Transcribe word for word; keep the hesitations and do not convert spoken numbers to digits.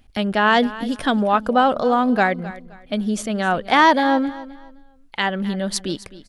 And God, he come walk about along garden, and he sing out, Adam. Adam he no speak.